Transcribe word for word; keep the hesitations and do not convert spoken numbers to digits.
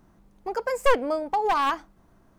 มันก็เป็นสิทธิ์มึงปะวะ